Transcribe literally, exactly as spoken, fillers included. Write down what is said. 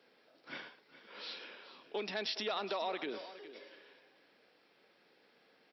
Und Herrn Stier an der Orgel.